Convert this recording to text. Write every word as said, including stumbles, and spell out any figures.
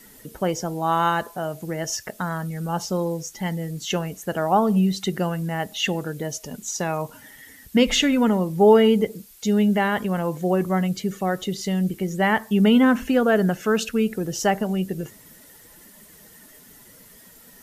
You place a lot of risk on your muscles, tendons, joints that are all used to going that shorter distance. So make sure you want to avoid doing that. You want to avoid running too far too soon, because that you may not feel that in the first week or the second week or the